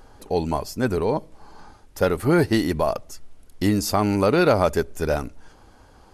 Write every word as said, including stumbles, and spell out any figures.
olmaz. Nedir o? Terfih-i ibad. İnsanları rahat ettiren,